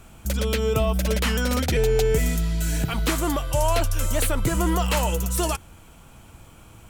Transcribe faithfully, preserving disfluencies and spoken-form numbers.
Do it all for you, yeah. I'm giving my all, yes, I'm giving my all. So I